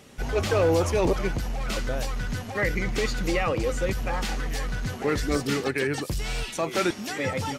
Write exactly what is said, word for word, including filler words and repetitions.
Let's go, let's go, let's go. I bet. Right, who pushed me out? You're so fast. Where's no dude? Okay, here's the... Stop trying to... Wait, I can...